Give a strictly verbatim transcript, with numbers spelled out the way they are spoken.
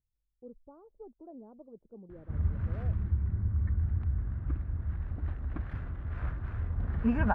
ஒரு பாஸ்வேர்ட் கூட ஞாபகம் வச்சுக்க முடியாதா உங்களுக்கு?